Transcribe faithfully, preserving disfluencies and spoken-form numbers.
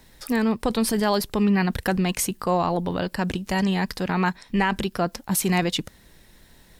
Áno, potom sa ďalej spomína napríklad Mexiko alebo Veľká Británia, ktorá má napríklad asi najväčší